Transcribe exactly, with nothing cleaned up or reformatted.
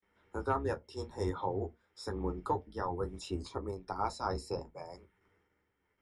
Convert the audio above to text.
有今日天氣好，城門谷游泳池出面打晒蛇餅